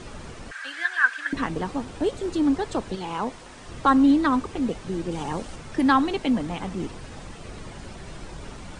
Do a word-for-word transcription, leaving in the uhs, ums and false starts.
ไอ้เรื่องราวที่มันผ่านไปแล้วเขาบอกเฮ้ยจริงๆมันก็จบไปแล้วตอนนี้น้องก็เป็นเด็กดีไปแล้วคือน้องไม่ได้เป็นเหมือนในอดีต